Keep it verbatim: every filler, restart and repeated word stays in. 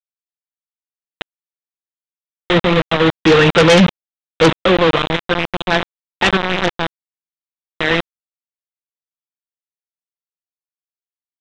everything is always feeling for me. It's overwhelming for me. Everyone has